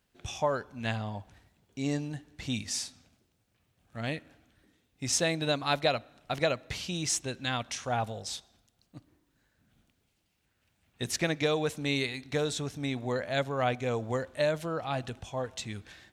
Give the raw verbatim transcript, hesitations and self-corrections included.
part now in peace, right? He's saying to them, I've got a, I've got a peace that now travels. It's going to go with me. It goes with me wherever I go, wherever I depart to.